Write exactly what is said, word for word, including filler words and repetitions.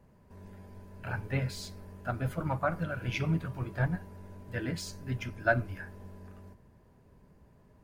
Randers també forma part de la regió metropolitana de l'est de Jutlàndia.